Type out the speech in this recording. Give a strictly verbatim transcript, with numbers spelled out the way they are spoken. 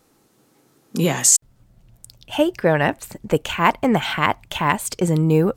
Yes. Hey grown-ups, the Cat in the Hat cast is a new